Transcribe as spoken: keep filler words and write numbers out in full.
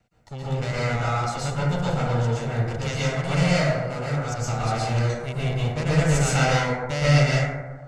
comunque soprattutto fare velocemente, perché non è, non è una cosa facile, quindi per pensare bene